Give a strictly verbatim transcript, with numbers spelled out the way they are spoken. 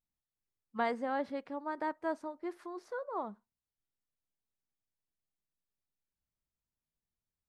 Mas eu achei que é uma adaptação que funcionou.